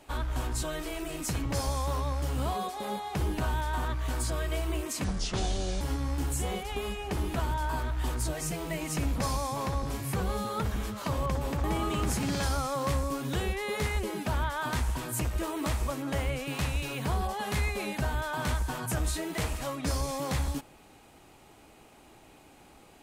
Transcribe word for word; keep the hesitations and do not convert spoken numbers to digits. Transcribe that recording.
在你面前惶恐吧，在你面前從整吧，在勝利前狂呼號，你面前留戀吧，直到密雲離開吧，就算地球用。